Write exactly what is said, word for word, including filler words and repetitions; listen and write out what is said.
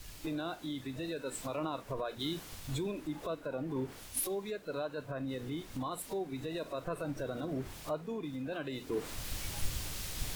ಈ ವಿಜಯದ ಸ್ಮರಣಾರ್ಥವಾಗಿ ಜೂನ್ ಇಪ್ಪತ್ತರಂದು ಸೋವಿಯತ್ ರಾಜಧಾನಿಯಲ್ಲಿ ಮಾಸ್ಕೋ ವಿಜಯ ಪಥಸಂಚಲನವು ಅದ್ದೂರಿಯಿಂದ ನಡೆಯಿತು.